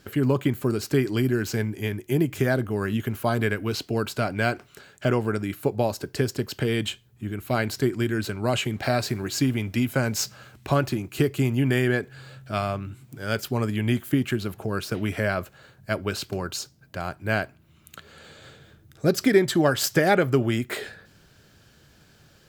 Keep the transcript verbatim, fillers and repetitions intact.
If you're looking for the state leaders in, in any category, you can find it at wissports dot net. Head over to the football statistics page. You can find state leaders in rushing, passing, receiving, defense, punting, kicking, you name it. Um, that's one of the unique features, of course, that we have at wissports dot net. Let's get into our stat of the week.